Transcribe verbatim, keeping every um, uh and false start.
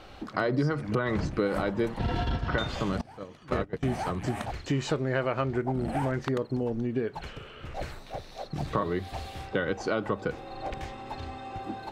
I do have planks, but I did craft some myself. Yeah, do, you, some. Do, do you suddenly have one hundred ninety odd more than you did? Probably. There, it's. I dropped it.